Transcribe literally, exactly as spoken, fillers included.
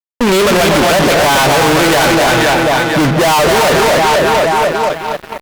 นี้มันวันหยุดราชการรู้หรือยังหยุดยาวด้วย